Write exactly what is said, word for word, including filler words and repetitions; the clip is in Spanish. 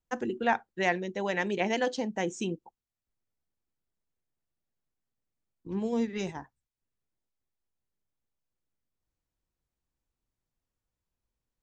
película realmente buena. Mira, es del ochenta y cinco, muy vieja.